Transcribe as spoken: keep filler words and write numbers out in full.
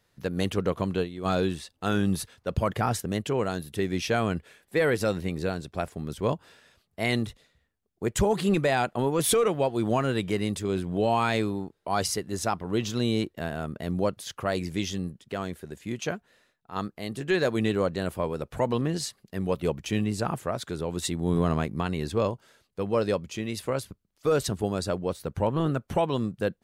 The mentor dot com dot a u owns, owns the podcast, The Mentor. It owns the T V show and various other things. It owns a platform as well. And we're talking about, I mean, we're sort of what we wanted to get into is why I set this up originally um, and what's Craig's vision going for the future. Um, and to do that, we need to identify what the problem is and what the opportunities are for us, because obviously we want to make money as well. But what are the opportunities for us? First and foremost, what's the problem? And the problem that